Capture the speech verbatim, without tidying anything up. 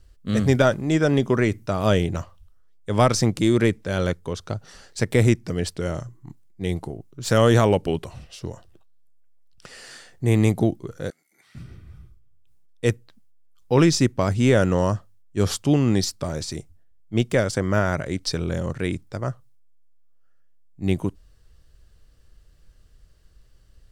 Mm. Että niitä, niitä niinku riittää aina. Ja varsinkin yrittäjälle, koska se kehittämistyö, niinku, se on ihan loputon sua. Niin niinku, että olisipa hienoa, jos tunnistaisi, mikä se määrä itselleen on riittävä. Niinku